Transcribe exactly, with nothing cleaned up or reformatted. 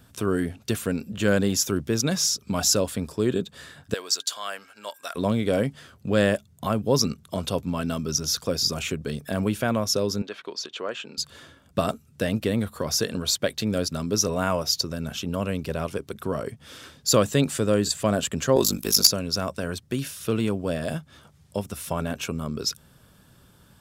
through different journeys through business, myself included. There was a time not that long ago where I wasn't on top of my numbers as close as I should be, and we found ourselves in difficult situations. But then getting across it and respecting those numbers allow us to then actually not only get out of it but grow. So I think for those financial controllers and business owners out there is be fully aware of the financial numbers.